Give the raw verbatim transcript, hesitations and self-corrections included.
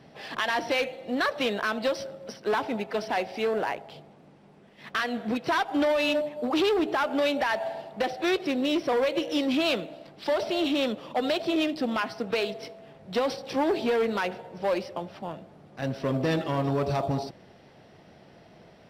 And I said, nothing, I'm just laughing because I feel like. And without knowing, he without knowing that the spirit in me is already in him, forcing him or making him to masturbate just through hearing my voice on phone. And from then on, what happens?